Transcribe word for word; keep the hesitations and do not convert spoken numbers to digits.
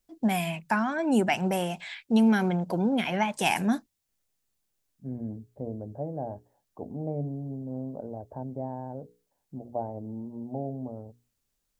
mà có nhiều bạn bè, nhưng mà mình cũng ngại va chạm á. Ừ, thì mình thấy là cũng nên ờ, gọi là tham gia một vài môn mà